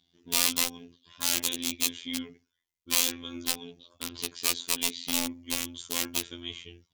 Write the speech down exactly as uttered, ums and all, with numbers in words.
One own had a legal feud where Manzoor unsuccessfully sued Jones for defamation.